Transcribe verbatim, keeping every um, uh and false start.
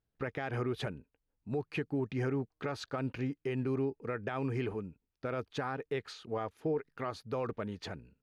प्रकारहरू छन्। मुख्य कोटीहरू क्रस कन्ट्री, एन्डुरो र डाउनहिल हुन्, तर चार एक्स वा फोर क्रस दौड पनि छन्।